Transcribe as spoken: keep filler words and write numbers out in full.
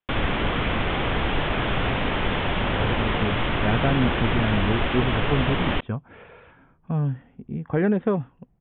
야간이 제기하는 외부 사건들이 있죠. 어, 이 관련해서